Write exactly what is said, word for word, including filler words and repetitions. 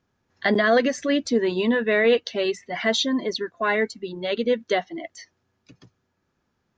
Analogously to the univariate case, the Hessian is required to be negative definite.